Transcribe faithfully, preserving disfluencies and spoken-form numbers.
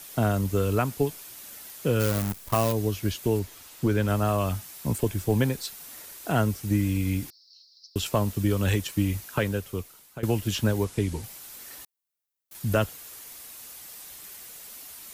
and uh, Lamport. Um, power was restored within an hour and forty-four minutes, and the was found to be on a H V high network, high voltage network cable. That